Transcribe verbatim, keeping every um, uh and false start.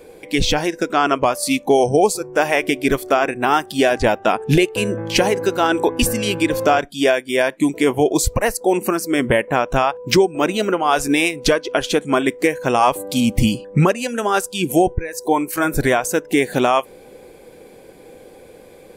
कि शाहिद खकान अब्बासी को हो सकता है कि गिरफ्तार ना किया जाता, लेकिन शाहिद खकान को इसलिए गिरफ्तार किया गया क्योंकि वो उस प्रेस कॉन्फ्रेंस में बैठा था जो मरियम नवाज ने जज अरशद मलिक के खिलाफ की थी। मरियम नवाज की वो प्रेस कॉन्फ्रेंस रियासत के खिलाफ